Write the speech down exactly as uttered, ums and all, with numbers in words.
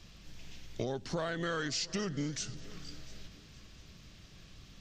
or primary student